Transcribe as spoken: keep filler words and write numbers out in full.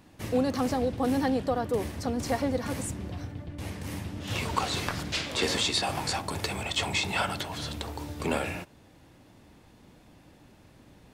오늘 당장 옷 벗는 한이 있더라도 저는 제 할 일을 하겠습니다. 이유까지 재수 씨 사망 사건 때문에 정신이 하나도 없었던 거. 그날